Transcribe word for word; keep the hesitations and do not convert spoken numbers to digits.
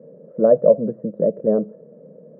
vielleicht auch ein bisschen zu erklären,